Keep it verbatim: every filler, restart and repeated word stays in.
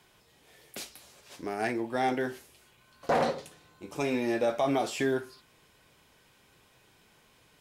my angle grinder and cleaning it up. I'm not sure